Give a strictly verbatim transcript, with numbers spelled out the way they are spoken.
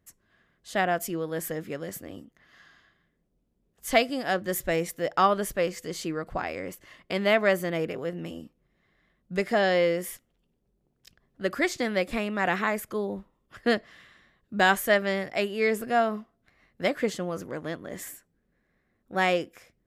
Shout out to you, Alyssa, if you're listening. Taking up the space, that all the space that she requires. And that resonated with me. Because the Christian that came out of high school about seven, eight years ago, that Christian was relentless. Like,